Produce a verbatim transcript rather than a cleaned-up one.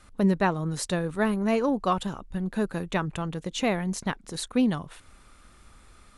When the bell on the stove rang, they all got up, and Coco jumped onto the chair and snapped the screen off.